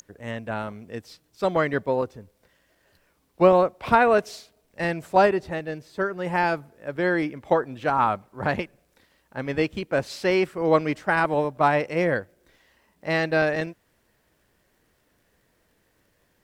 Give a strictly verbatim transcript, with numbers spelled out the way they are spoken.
And um, it's somewhere in your bulletin. Well, pilots and flight attendants certainly have a very important job, right? I mean, they keep us safe when we travel by air. And uh, and